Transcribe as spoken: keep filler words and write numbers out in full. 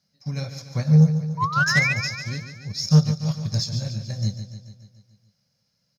Pulafquen est entièrement situé au sein du parc national Lani.